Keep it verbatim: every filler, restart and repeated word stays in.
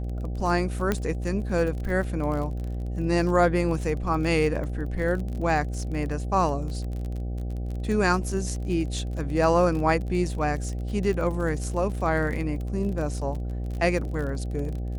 applying first a thin coat of paraffin oil and then rubbing with a pomade of prepared wax made as follows. Two ounces each of yellow and white beeswax heated over a slow fire in a clean vessel, agate ware is good,